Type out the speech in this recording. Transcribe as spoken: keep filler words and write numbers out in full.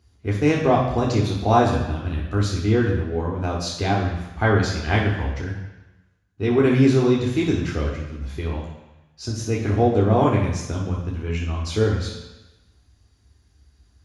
If they had brought plenty of supplies with them and had persevered in the war without scattering for piracy and agriculture, they would have easily defeated the Trojans in the field, since they could hold their own against them with the division on service.